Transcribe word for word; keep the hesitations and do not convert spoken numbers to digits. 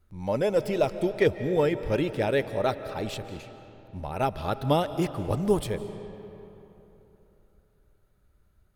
મને નથી લાગતું કે હું અહીં ફરી ક્યારેય ખોરાક ખાઈ શકીશ. મારા ભાતમાં એક વંદો છે.